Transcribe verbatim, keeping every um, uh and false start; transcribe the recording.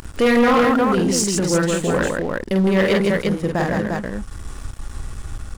They are not released to the worst for it, and we are in into better. better.